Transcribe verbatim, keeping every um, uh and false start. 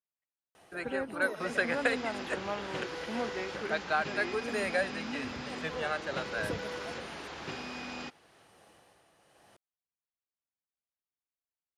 देखिए पूरा खुश है गाइस। काटना कुछ नहीं है गाइस, देखिए सिर्फ यहाँ चलाता है।